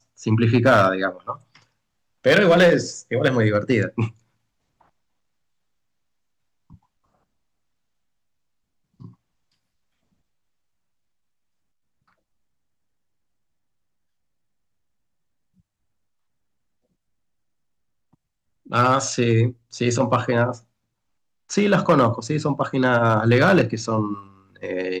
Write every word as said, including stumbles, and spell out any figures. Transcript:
simplificada, digamos, ¿no? Pero igual es, igual es muy divertida. Ah, sí, sí, son páginas. Sí, las conozco, sí, son páginas legales que son eh,